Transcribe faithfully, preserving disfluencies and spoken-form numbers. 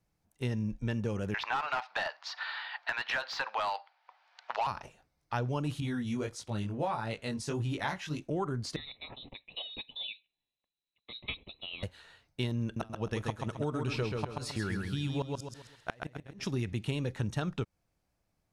in Mendota. There's not enough beds. And the judge said, well, why? I want to hear you explain why. And so he actually ordered in what they call an order to show cause hearing. He was, eventually it became a contempt of